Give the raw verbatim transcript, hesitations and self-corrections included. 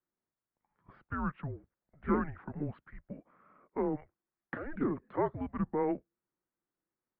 spiritual journey for most people. Um, kind of talk a little bit about